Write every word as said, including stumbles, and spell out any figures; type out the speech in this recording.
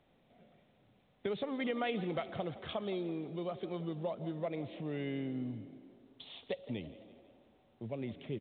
There was something really amazing about kind of coming, I think we were, we were running through Stepney with one of these kids.